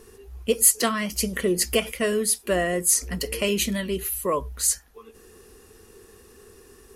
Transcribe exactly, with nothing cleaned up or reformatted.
Its diet includes geckos, birds, and occasionally frogs.